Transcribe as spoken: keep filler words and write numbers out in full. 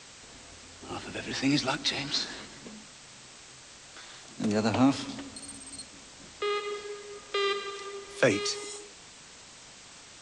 Half of everything is luck, James. And the other half? Fate.